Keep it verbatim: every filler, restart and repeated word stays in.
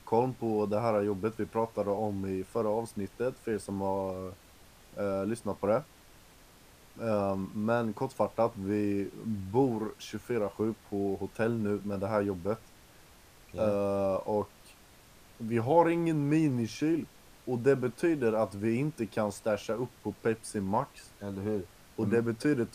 koll på det här jobbet vi pratade om i förra avsnittet för er som har eh, lyssnat på det. Eh, men kortfattat, vi bor tjugofyra sju på hotell nu med det här jobbet. Ja. Eh, och vi har ingen minikyl. Och det betyder att vi inte kan stasha upp på Pepsi Max. Eller hur? Och mm. det betyder